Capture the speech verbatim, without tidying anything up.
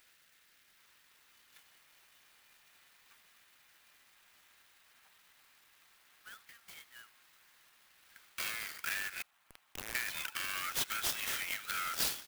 especially for you guys.